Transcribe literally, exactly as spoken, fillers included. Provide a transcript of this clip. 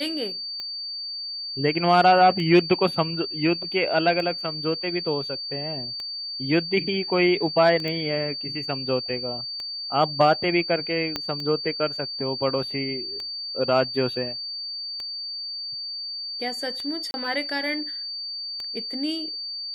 देंगे। लेकिन महाराज आप युद्ध को समझो, युद्ध के अलग अलग समझौते भी तो हो सकते हैं। युद्ध ही कोई उपाय नहीं है किसी समझौते का। आप बातें भी करके समझौते कर सकते हो पड़ोसी राज्यों से। क्या सचमुच हमारे कारण इतनी